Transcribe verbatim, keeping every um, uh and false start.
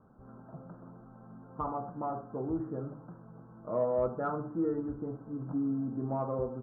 Thomas Smart solution. Uh, down here you can see the, the model of the